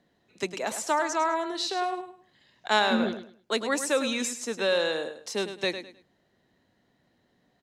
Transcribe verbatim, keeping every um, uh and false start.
the guest stars are on the show. Um, like, we're so used to the to the